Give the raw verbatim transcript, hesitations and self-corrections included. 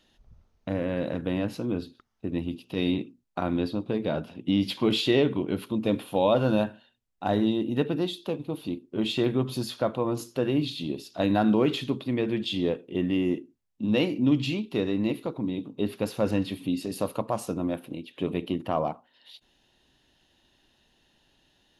É, é bem essa mesmo. Pedro Henrique tem a mesma pegada. E, tipo, eu chego, eu fico um tempo fora, né? Aí, independente do tempo que eu fico, eu chego, eu preciso ficar pelo menos três dias. Aí, na noite do primeiro dia, ele nem, no dia inteiro, ele nem fica comigo, ele fica se fazendo difícil, ele só fica passando na minha frente pra eu ver que ele tá lá.